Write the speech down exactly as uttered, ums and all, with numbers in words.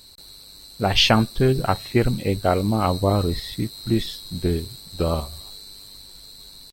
La chanteuse affirme également avoir reçu plus de d'or.